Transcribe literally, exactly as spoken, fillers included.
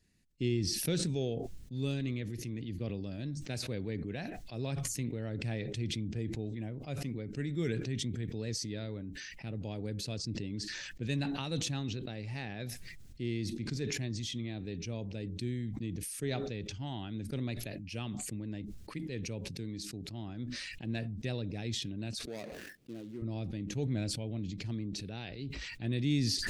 is, first of all, learning everything that you've got to learn. That's where we're good at. I like to think we're okay at teaching people, you know, I think we're pretty good at teaching people S E O and how to buy websites and things. But then the other challenge that they have is because they're transitioning out of their job, they do need to free up their time. They've got to make that jump from when they quit their job to doing this full time, and that delegation. And that's what, you know, you and I have been talking about. That's why I wanted you to come in today. And it is